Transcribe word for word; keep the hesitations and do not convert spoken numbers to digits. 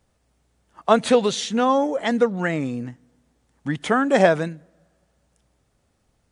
until the snow and the rain return to heaven